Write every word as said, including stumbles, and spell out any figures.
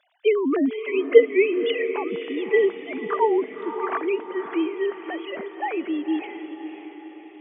demonstrate the range of diseases and cause of chronic diseases such as diabetes.